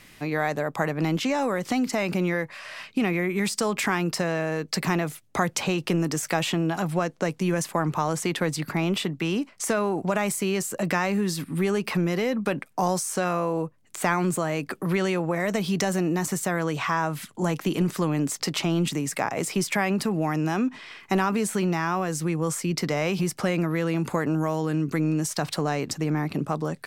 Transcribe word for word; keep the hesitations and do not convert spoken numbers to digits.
You're either a part of an N G O or a think tank, and you're, you know, you're you're still trying to to kind of partake in the discussion of what like the U S foreign policy towards Ukraine should be. So what I see is a guy who's really committed, but also sounds like really aware that he doesn't necessarily have like the influence to change these guys. He's trying to warn them. And obviously now, as we will see today, he's playing a really important role in bringing this stuff to light to the American public.